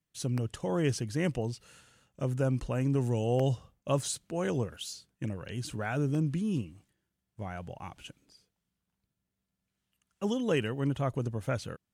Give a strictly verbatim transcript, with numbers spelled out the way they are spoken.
some notorious examples of them playing the role of spoilers in a race rather than being viable options. A little later, we're going to talk with a professor